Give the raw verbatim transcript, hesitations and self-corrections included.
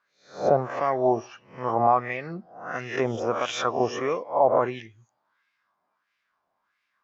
on fa ús normalment en temps de persecució o perill.